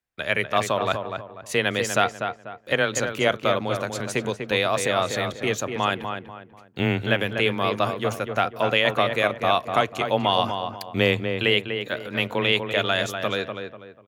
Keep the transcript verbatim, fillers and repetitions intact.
eri tasolle. Siinä missä edellisellä kiertoilla muistaakseni sivuttiin asiaa siinä Peace of Mind-levyn tiimoilta, just että oltiin ekaa kertaa kaikki omaa niin. liik- niin kuin liikkeellä ja sitten oli